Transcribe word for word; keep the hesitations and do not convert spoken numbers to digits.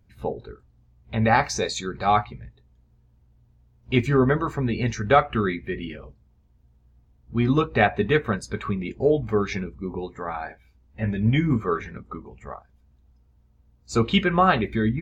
folder and access your document. If you remember from the introductory video, we looked at the difference between the old version of Google Drive and the new version of Google Drive. So keep in mind, if you're